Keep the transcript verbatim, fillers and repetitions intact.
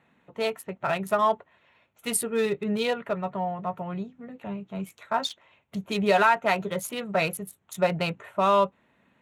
Contexte, fait que, par exemple, si tu es sur u une île comme dans ton dans ton livre là, quand quand il se crache, puis tu es violent, tu es agressif, ben, tu sais, tu tu vas être bien plus fort.